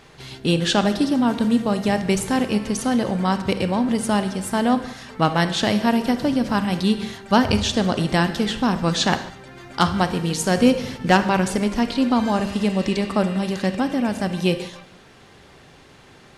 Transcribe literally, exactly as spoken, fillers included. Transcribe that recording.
این شبکه مردمی باید بستر اتصال امت به امام رضا علیه السلام و منشأ حرکت‌های فرهنگی و اجتماعی در کشور باشد. احمد میرزاده در مراسم تکریم و معرفی مدیر کانون‌های خدمت رضویه